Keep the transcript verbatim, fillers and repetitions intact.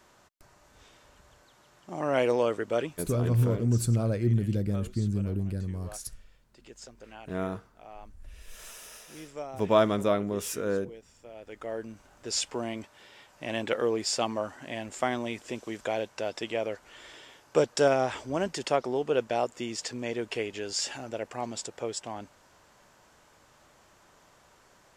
Alright, hello everybody. Dass du einfach nur auf emotionaler Ebene wieder gerne spielen sehen, weil du ihn gerne magst. Ja. Wobei man sagen muss, äh, this spring and into early summer, and finally think we've got it uh, together. But uh, wanted to talk a little bit about these tomato cages uh, that I promised to post on.